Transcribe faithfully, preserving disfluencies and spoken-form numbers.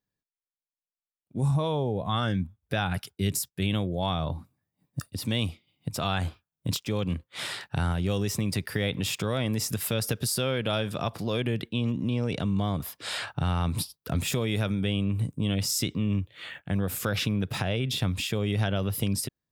Whoa, I'm back. It's been a while. It's me. It's I. It's Jordan. Uh, you're listening to Create and Destroy, and this is the first episode I've uploaded in nearly a month. Um, I'm sure you haven't been, you know, sitting and refreshing the page. I'm sure you had other things to